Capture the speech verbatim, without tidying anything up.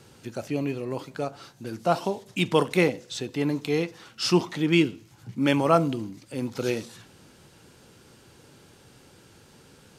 hidrológica del Tajo y por qué se tienen que suscribir memorándum entre